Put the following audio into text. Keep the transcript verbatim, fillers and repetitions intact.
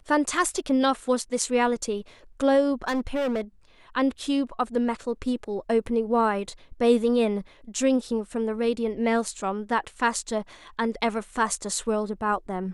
Fantastic enough was this reality, globe and pyramid and cube of the metal people opening wide, bathing in, drinking from the radiant maelstrom that faster and ever faster swirled about them.